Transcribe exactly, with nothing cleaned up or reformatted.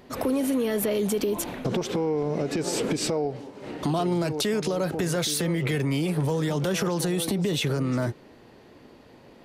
А то, что отец писал... Манна теутларах пейзаж семигерни, вол ялда шуралзаюсни бечигынна.